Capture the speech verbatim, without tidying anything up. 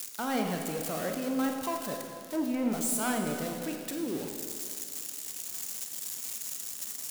I have the authority in my pocket, and you must sign it and quick too.